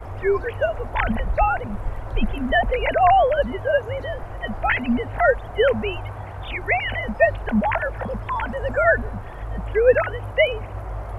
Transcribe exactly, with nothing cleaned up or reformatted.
through herself upon his body, thinking nothing at all of his ugliness, and finding his heart still beat. She ran and fetched some water from a pond in the garden, and threw it on his face.